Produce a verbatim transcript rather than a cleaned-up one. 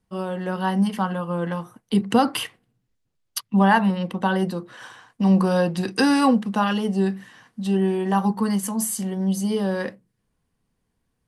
euh, leur année, enfin leur, euh, leur époque, voilà, bon, on peut parler de, donc, euh, de eux, on peut parler de, de la reconnaissance si le musée euh,